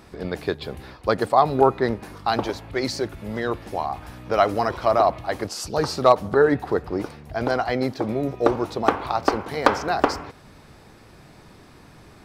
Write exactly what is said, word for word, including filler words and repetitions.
in the kitchen. Like if I'm working on just basic mirepoix that I want to cut up, I could slice it up very quickly, and then I need to move over to my pots and pans next.